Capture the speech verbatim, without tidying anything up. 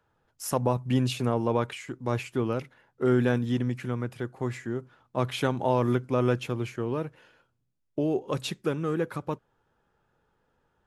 Sabah bin şınavla bak başlıyorlar. Öğlen yirmi kilometre koşuyor. Akşam ağırlıklarla çalışıyorlar. O açıklarını öyle